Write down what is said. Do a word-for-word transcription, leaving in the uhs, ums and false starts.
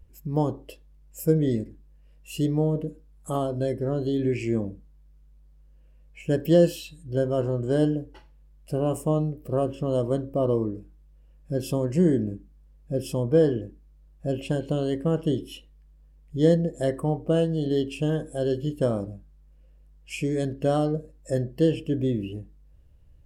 Mot, Femir, Simonde a la grande illusion. La pièce de la Margendwelle, Trafan praat van la bonne parole. Elles sont jeunes, elles sont belles, elles chantent des cantiques. Yen accompagne les chants à la guitare. Schu en taal en tèche de bivje.